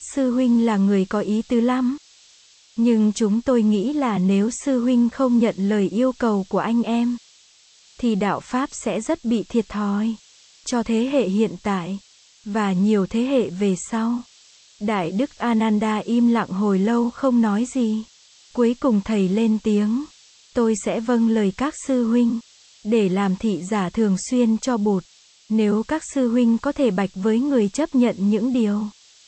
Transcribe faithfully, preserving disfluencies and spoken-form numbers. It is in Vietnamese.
Sư huynh là người có ý tứ lắm. Nhưng chúng tôi nghĩ là nếu sư huynh không nhận lời yêu cầu của anh em, thì đạo Pháp sẽ rất bị thiệt thòi. Cho thế hệ hiện tại, và nhiều thế hệ về sau. Đại Đức Ananda im lặng hồi lâu không nói gì. Cuối cùng thầy lên tiếng. Tôi sẽ vâng lời các sư huynh, để làm thị giả thường xuyên cho Bụt. Nếu các sư huynh có thể bạch với người chấp nhận những điều